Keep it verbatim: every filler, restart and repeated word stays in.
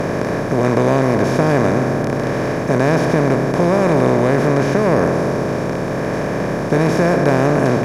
the one belonging to Simon, and asked him to pull out a little way from the shore. Then he sat down and